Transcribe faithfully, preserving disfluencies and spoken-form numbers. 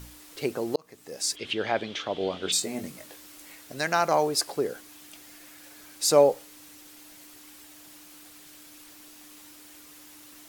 take a look at this if you're having trouble understanding it. And they're not always clear. So